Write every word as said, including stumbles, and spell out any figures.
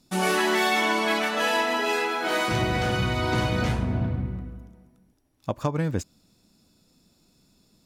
अब खबरें